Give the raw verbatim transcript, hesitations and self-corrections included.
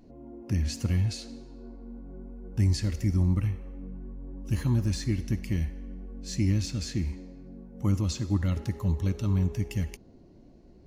de estrés, de incertidumbre. Déjame decirte que, si es así, puedo asegurarte completamente que aquí